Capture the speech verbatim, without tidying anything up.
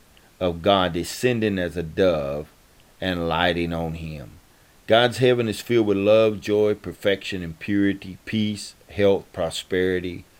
of God descending as a dove and lighting on him. God's heaven is filled with love, joy, perfection, and purity, peace, health, prosperity,